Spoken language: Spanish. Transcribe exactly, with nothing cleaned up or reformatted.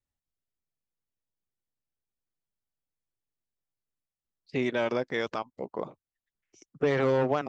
Sí, la verdad que yo tampoco. Pero bueno,